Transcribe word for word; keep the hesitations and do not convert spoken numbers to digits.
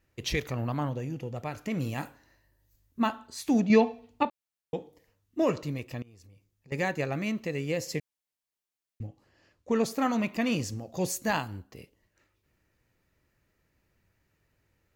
e cercano una mano d'aiuto da parte mia, ma studio appunto molti meccanismi legati alla mente degli esseri umani, quello strano meccanismo costante